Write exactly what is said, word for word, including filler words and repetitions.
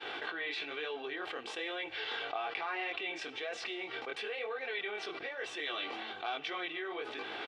Recreation available here from sailing, uh, kayaking, some jet skiing, but today we're going to be doing some parasailing. I'm joined here with